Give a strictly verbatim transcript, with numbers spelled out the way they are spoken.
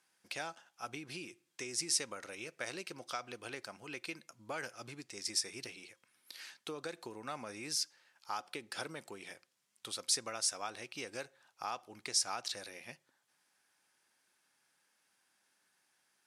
संख्या अभी भी तेजी से बढ़ रही है, पहले के मुकाबले भले कम हो लेकिन बढ़ अभी भी तेजी से ही रही है। तो अगर कोरोना मरीज आपके घर में कोई है तो सबसे बड़ा सवाल है कि अगर आप उनके साथ रह रहे हैं